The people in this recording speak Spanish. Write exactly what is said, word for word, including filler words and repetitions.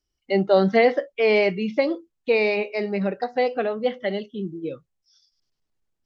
Entonces, eh, dicen que el mejor café de Colombia está en el Quindío.